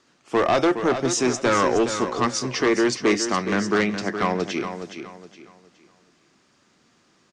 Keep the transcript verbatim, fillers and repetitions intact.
For other purposes, there are also concentrators based on membrane technology.